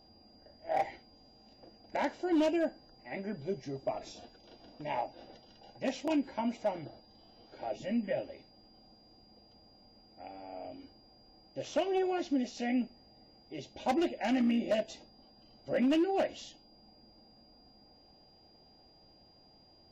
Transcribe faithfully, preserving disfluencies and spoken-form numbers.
Uh, back for another Angry Blue Jukebox. Now, this one comes from Cousin Billy. Um, the song he wants me to sing is Public Enemy hit Bring the Noise.